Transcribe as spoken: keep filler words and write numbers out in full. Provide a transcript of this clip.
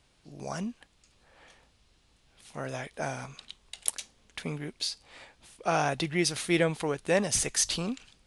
one for that um, between groups. Uh, degrees of freedom for within is sixteen.